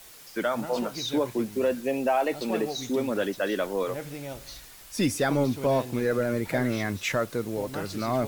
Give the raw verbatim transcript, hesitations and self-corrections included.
Struttura un po' una sua cultura aziendale con delle sue modalità di lavoro. Sì, siamo un po', come direbbero gli americani, uncharted waters, no?